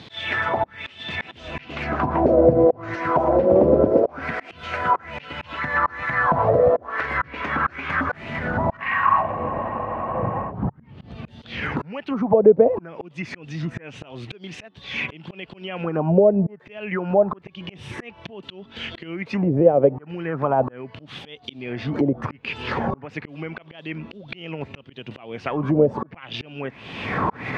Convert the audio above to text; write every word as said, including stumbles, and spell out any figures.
Moi toujours bord de paix dans audition Digital South deux mille sept et nous connaissons qu'on y a moins dans monde Betel, un monde côté qui a cinq poteaux que vous utilisez avec des moulins vent là-dedans pour faire énergie électrique. Vous pensez que vous même quand regardez ou gain longtemps peut-être ou pas ouais ça ou du moins ou pas jamais